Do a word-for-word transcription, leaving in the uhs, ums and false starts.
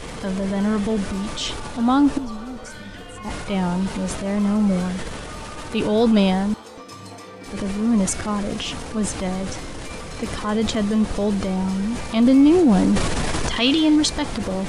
of the venerable beech, among whose roots they had sat down, was there no more. The old man, with a ruinous cottage, was dead. The cottage had been pulled down, and a new one, tidy and respectable,